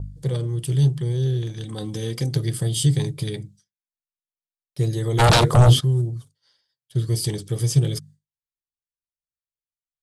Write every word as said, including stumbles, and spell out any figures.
Pero dan mucho el ejemplo de- del man de Kentucky Fried Chicken, que, que él llegó a lograr como su, sus cuestiones profesionales.